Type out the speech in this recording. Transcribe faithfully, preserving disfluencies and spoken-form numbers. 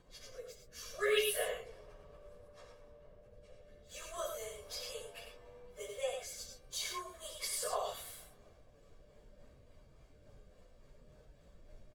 Treason! You will then take the next two weeks off.